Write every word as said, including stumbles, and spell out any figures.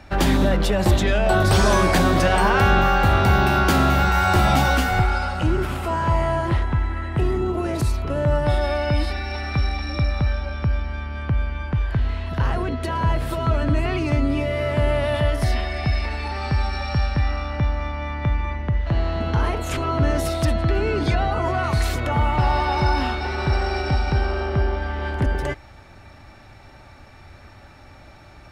that just just won't come down. In fire, in whispers, I would die for a million years. I promised to be your rock star, but